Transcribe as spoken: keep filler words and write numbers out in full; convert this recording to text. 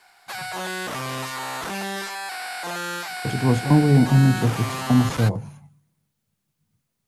But it was only an image of its former self.